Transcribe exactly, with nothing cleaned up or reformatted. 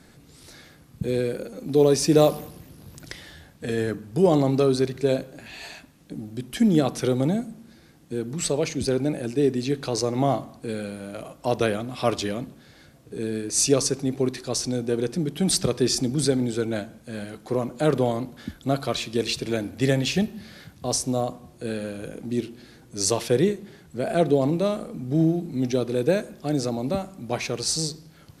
E, dolayısıyla e, bu anlamda özellikle bütün yatırımını e, bu savaş üzerinden elde edeceği kazanma e, adayan, harcayan, e, siyasetini, politikasını, devletin bütün stratejisini bu zemin üzerine e, kuran Erdoğan'a karşı geliştirilen direnişin aslında e, bir zaferi ve Erdoğan'ın da bu mücadelede aynı zamanda başarısız